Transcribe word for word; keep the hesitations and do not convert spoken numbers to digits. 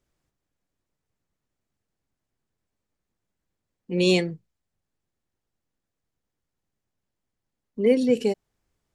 مين؟ نيللي